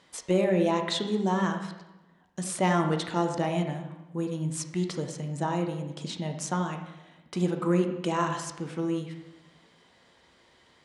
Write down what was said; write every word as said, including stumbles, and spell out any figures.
Sperry actually laughed, a sound which caused Diana, waiting in speechless anxiety in the kitchen outside, to give a great gasp of relief.